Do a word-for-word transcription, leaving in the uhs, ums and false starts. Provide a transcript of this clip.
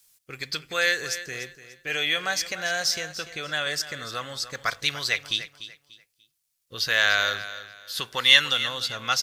Porque tú puedes, este, pero yo más que nada siento que una vez que nos vamos, que partimos de aquí, o sea, suponiendo, ¿no? O sea, más